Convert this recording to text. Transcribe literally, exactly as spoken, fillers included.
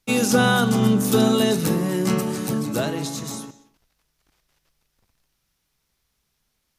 reason for living, that is just